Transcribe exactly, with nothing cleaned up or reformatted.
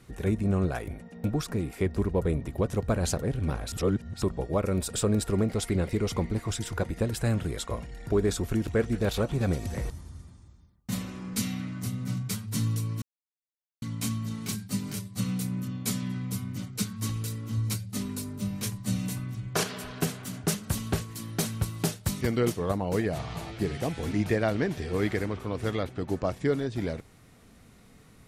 Trading online. Busque I G Turbo veinticuatro para saber más. Sol, Turbo Warrants son instrumentos financieros complejos y su capital está en riesgo. Puede sufrir pérdidas rápidamente. Haciendo el programa hoy a pie de campo, literalmente. Hoy queremos conocer las preocupaciones y las